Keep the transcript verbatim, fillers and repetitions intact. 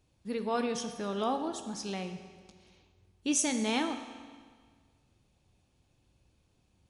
Γρηγόριος ο θεολόγος μας λέει: «Είσαι νέο,